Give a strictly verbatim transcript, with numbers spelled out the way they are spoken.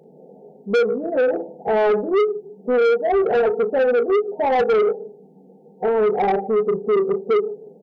the year, uh, these children, uh, to say that these carbon and uh, you can see the six